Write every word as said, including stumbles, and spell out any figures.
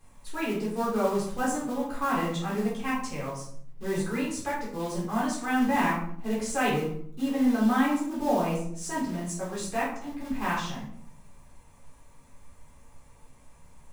It's waited to forego his pleasant little cottage under the cattails, where his green spectacles and honest round back had excited, even in the minds of the boys, sentiments of respect and compassion.